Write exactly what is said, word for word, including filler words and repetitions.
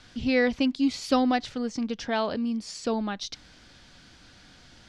here. Thank you so much for listening to Trail. It means so much to